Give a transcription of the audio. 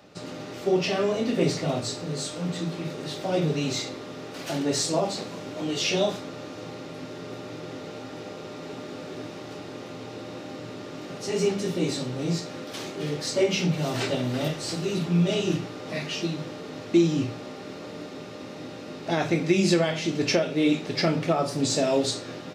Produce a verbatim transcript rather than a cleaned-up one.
Four channel interface cards. There's one, two, three, there's five of these on this slot, on this shelf. It says interface on these. There are extension cards down there, so these may actually be. I think these are actually the, tr the, the trunk cards themselves.